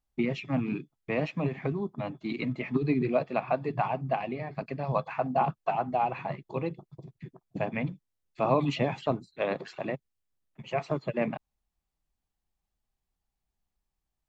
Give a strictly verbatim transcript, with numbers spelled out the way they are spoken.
بيشمل بيشمل الحدود. ما انت انت حدودك دلوقتي لو حد تعدى عليها فكده هو تعدى تعدى على حقك اوريدي. فاهماني؟ فهو مش هيحصل آه، سلام. مش هيحصل سلام.